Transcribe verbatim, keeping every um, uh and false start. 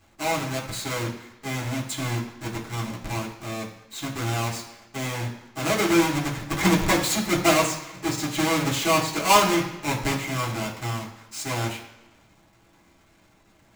on an episode, and he too will become a part of Superhouse. And another way to become a part of Superhouse is to join the Shasta Army on patreon dot com slash